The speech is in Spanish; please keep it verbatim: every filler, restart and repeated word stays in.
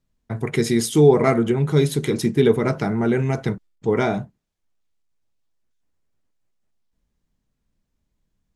porque sí estuvo raro. Yo nunca he visto que al City le fuera tan mal en una temporada.